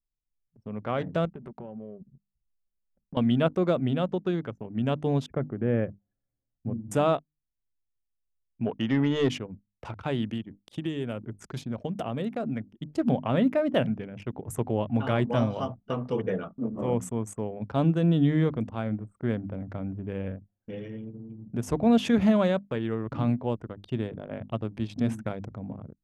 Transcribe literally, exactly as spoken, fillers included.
その外灘ってとこはもう、まあ、港が、港というかそう、港の近くで、もうザ、もうイルミネーション、高いビル、綺麗な美しいの、本当アメリカ、なんか言ってもアメリカみたいなんだよね、そこ、そこは、もう外マンハッ灘は。タン島みたいな。うんうそうんそうそう、完全にニューヨークのタイムズスクエアみたいな感じで、へえ。で、そこの周辺はやっぱいろいろ観光とか綺麗だね。あとビジネス街とかもある。